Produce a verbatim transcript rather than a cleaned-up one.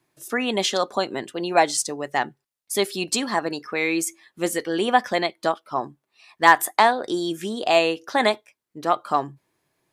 free initial appointment when you register with them. So if you do have any queries, visit leva clinic dot com. That's L E V A clinic dot com.